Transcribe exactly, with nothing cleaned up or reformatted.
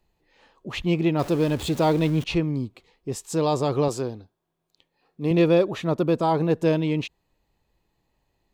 Už nikdy na tebe nepřitáhne ničemník, je zcela zahlazen. Ninive už na tebe táhne ten, jenž